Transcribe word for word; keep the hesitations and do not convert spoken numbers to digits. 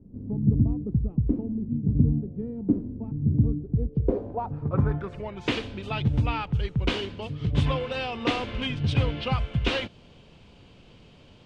From the barber shop, told me he was in the gambling spot and heard the intricate plot. A niggas wanna stick me like fly paper, neighbor. Slow down, love, please chill, drop the tape.